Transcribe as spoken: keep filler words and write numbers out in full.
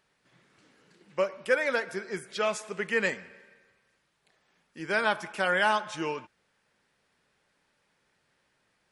But getting elected is just the beginning. You then have to carry out your